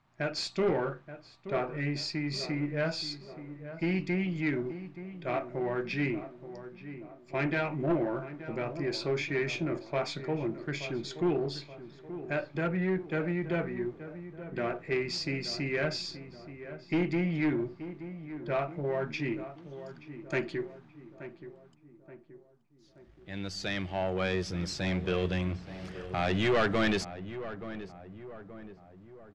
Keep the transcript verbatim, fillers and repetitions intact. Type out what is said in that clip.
at store dot a c c s e d u dot org. Find out more about the Association of Classical and Christian Schools at w w w dot a c c s e d u dot org. Thank you. Thank you. Thank you. In the same hallways, in the same building, uh, you are going to. Uh, you are going to. Uh, you are going to. Uh, you are.